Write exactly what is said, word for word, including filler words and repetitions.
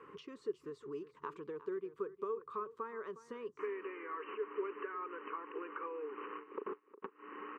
Massachusetts this week after their thirty-foot boat caught fire and sank. Mayday, our ship went down in Tarpaulin Cove.